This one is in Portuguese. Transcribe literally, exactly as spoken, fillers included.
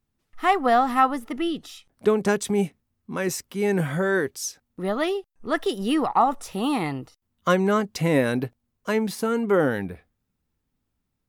Hi, Will. How was the beach? Don't touch me. My skin hurts. Really? Look at you, all tanned. I'm not tanned. I'm sunburned.